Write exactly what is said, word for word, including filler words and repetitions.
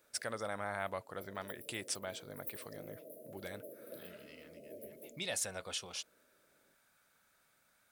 kell az en em há há-ba, akkor azért már két szobás azért meg ki fog jönni Budán. Igen, igen, igen. Mi lesz ennek a sors?